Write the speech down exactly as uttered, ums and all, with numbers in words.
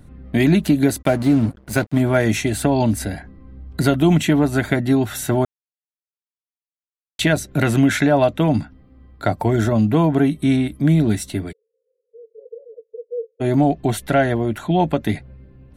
Великий господин, затмевающий солнце, задумчиво заходил в свой час, размышлял о том, какой же он добрый и милостивый, что ему устраивают хлопоты,